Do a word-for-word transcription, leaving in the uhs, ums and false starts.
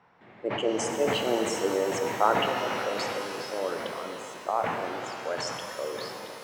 The constituency is a popular coastal resort on Scotland's west coast.